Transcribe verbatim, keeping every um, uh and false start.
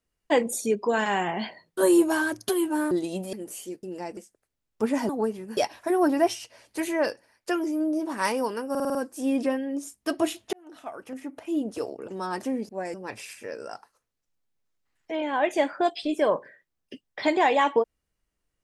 很奇怪。对吧？对吧？理解很奇应该的，不是很，我也觉得，而且我觉得是就是正新鸡排有那个鸡胗，这不是正好就是配酒了吗？就是我也这么吃的。对呀、而且喝啤酒啃点鸭脖